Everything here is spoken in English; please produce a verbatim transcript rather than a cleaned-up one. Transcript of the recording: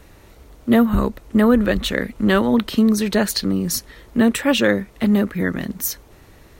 No hope, no adventure, no old kings or destinies, no treasure, and no pyramids.